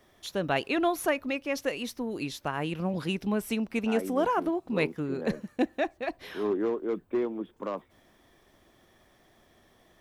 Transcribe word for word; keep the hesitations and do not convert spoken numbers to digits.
Também. Eu não sei como é que esta, isto, isto está a ir num ritmo assim um bocadinho Ai, acelerado. Não, como é que... eu, eu, eu temo os próximos.